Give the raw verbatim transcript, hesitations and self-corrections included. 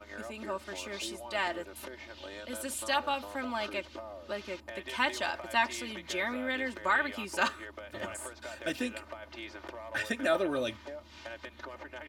You think, oh, for sure she's dead. It's, it's a step up from like a like a the ketchup. It's actually Jeremy Ritter's barbecue sauce. I think I think now that we're like